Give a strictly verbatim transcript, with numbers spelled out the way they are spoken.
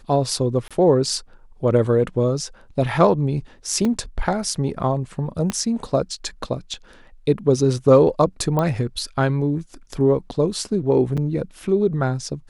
Also the force, whatever it was, that held me seemed to pass me on from unseen clutch to clutch. It was as though up to my hips I moved through a closely woven yet fluid mass of